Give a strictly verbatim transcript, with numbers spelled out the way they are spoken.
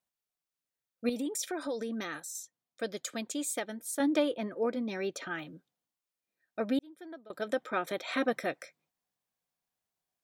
Readings for Holy Mass for the twenty-seventh Sunday in Ordinary Time. A reading from the book of the prophet Habakkuk.